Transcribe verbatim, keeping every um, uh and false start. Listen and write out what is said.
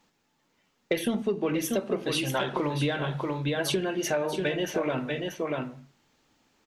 Es un futbolista, es un profesional, futbolista profesional colombiano, colombiano nacionalizado, nacionalizado venezolano. venezolano.